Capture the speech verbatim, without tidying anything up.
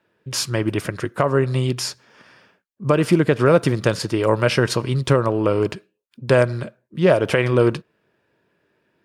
maybe different recovery needs. But if you look at relative intensity or measures of internal load, then yeah, the training load